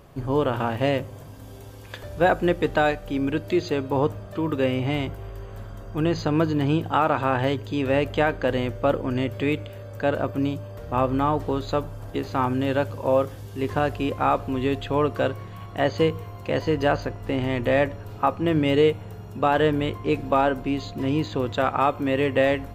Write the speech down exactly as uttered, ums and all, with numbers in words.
हो रहा है। वह अपने पिता की मृत्यु से बहुत टूट गए हैं। उन्हें समझ नहीं आ रहा है कि वह क्या करें, पर उन्हें ट्वीट कर अपनी भावनाओं को सब के सामने रख और लिखा कि आप मुझे छोड़कर ऐसे कैसे जा सकते हैं डैड। आपने मेरे बारे में एक बार भी नहीं सोचा। आप मेरे डैड